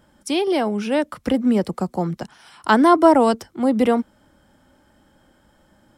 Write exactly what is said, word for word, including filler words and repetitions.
деле уже к предмету какому-то. А наоборот, мы берем